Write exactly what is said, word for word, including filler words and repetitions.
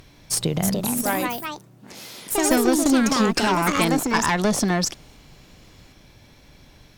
students. students. Right. right. So, so listening to talk, talk and, and listeners. our listeners